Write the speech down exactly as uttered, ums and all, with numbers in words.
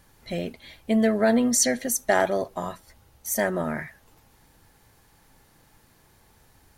in the running surface battle off Samar.